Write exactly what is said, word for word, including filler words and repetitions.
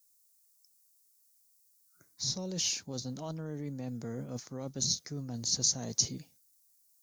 Solish was an honorary member of Robert Schumann Society.